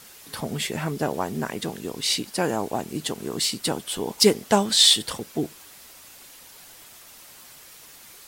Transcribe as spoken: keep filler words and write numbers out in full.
同学他们在玩哪一种游戏，再来玩一种游戏叫做剪刀石头布。